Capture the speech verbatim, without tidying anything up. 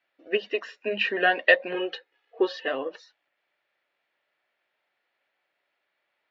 wichtigsten Schülern Edmund Husserls.